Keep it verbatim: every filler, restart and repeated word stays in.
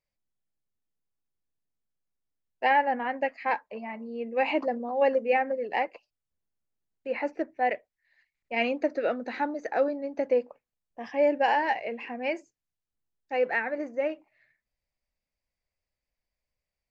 فعلا عندك حق، يعني الواحد لما هو اللي بيعمل الاكل بيحس بفرق. يعني انت بتبقى متحمس قوي ان انت تاكل. تخيل بقى الحماس هيبقى عامل ازاي.